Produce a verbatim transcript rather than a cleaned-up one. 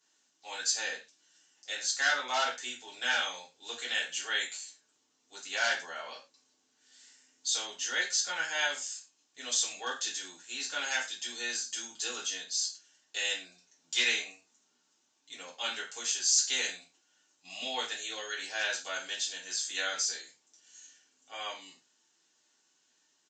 on its head. And it's got a lot of people now looking at Drake with the eyebrow up. So Drake's going to have, you know, some work to do. He's going to have to do his due diligence in getting, you know, under Push's skin more than he already has by mentioning his fiance. Um,